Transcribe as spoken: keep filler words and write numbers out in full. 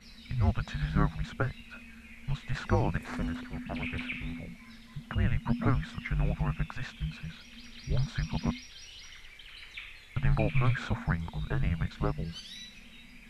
In order to deserve respect, must discard its sinister apologies for evil. It clearly proposed such an order of existences, one super that involved no suffering on any of its levels.